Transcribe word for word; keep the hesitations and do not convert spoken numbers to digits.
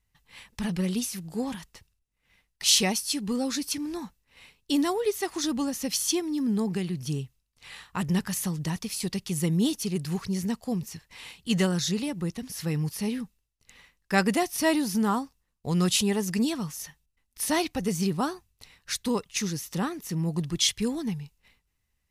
пробрались в город. К счастью, было уже темно, и на улицах уже было совсем немного людей. Однако солдаты все-таки заметили двух незнакомцев и доложили об этом своему царю. Когда царь узнал, он очень разгневался. Царь подозревал, что чужестранцы могут быть шпионами.